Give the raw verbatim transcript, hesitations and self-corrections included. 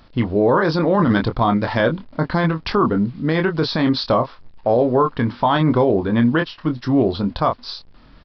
He wore as an ornament upon the head a kind of turban made of the same stuff, all worked in fine gold and enriched with jewels and tufts.